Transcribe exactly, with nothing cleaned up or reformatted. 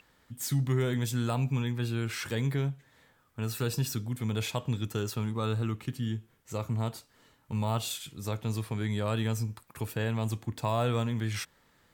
Zubehör, irgendwelche Lampen und irgendwelche Schränke. Und das ist vielleicht nicht so gut, wenn man der Schattenritter ist, wenn man überall Hello Kitty Sachen hat. Und Marge sagt dann so von wegen, ja, die ganzen Trophäen waren so brutal, waren irgendwelche